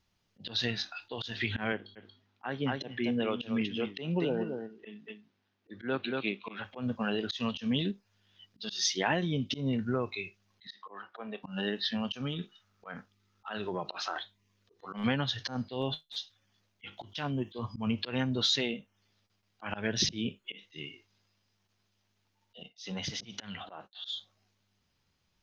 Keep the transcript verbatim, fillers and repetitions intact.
Entonces, todos se fijan, a ver, alguien está pidiendo el ocho mil, yo tengo el, el, el bloque que corresponde con la dirección ocho mil, entonces si alguien tiene el bloque que se corresponde con la dirección ocho mil, bueno, algo va a pasar. Por lo menos están todos escuchando y todos monitoreándose para ver si este, eh, se necesitan los datos.